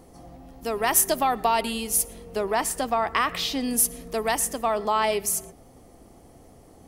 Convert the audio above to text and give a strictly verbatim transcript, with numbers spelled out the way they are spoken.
The rest of our bodies, the rest of our actions, the rest of our lives